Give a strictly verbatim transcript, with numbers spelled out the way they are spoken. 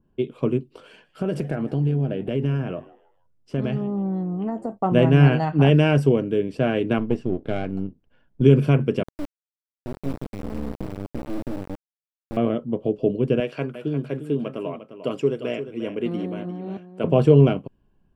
เอ๊ะเขาเรียกข้าราชการมันต้องเรียกว่าอะไรได้หน้าเหรอใช่อืไหมมน่าจะประมาณได้หน้านั้นนะคะได้หน้าส่วนหนึ่งใช่นำไปสู่การเลื่อนขั้นประจำแบบผมผมก็จะได้ขั้นครึ่งขั้นครึ่งมาตลอดตอนช่วงแรกๆยังไม่ได้ดีมากแต่พอช่วงหลัง